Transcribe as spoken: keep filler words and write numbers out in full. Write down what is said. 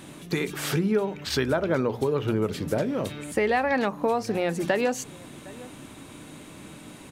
¿Este frío se largan los Juegos Universitarios? Se largan los Juegos Universitarios.